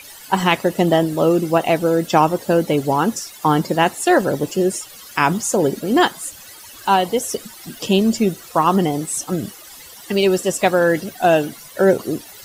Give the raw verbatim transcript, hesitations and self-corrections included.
a hacker can then load whatever Java code they want onto that server, which is absolutely nuts. Uh, this came to prominence. Um, I mean, it was discovered uh, early,